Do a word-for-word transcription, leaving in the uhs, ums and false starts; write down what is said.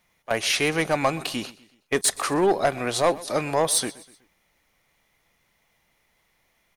by shaving a monkey. It's cruel and results in lawsuit.